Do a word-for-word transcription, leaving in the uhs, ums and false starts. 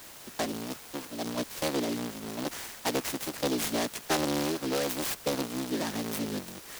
épanouir la moitié de la lumière avec ce titre élégiaque par Mur, l'oasis perdue de la reine des Mélodies.